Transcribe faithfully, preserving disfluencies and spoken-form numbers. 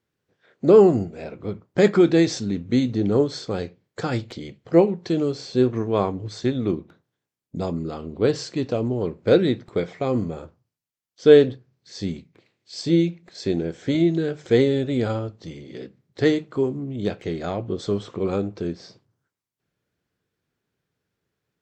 Non ergo pecudes libidinos ae caeci protenos servamus illud, nam languescit amor peritque flamma, sed sic, sic sine fine feriati et tecum iaceabus osculantes.